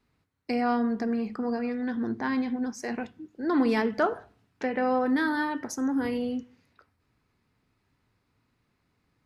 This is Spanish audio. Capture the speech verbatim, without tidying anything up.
Eh, um, también es como que habían unas montañas, unos cerros, no muy altos, pero nada, pasamos ahí.